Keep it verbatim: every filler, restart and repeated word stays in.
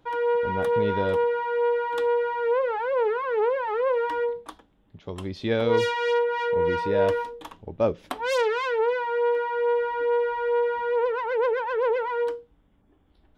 And that can either control the V C O, or V C F, or both.